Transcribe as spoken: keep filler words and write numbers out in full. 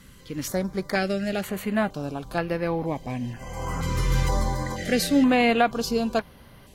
quien está implicado en el asesinato del alcalde de Uruapan. Presume la presidenta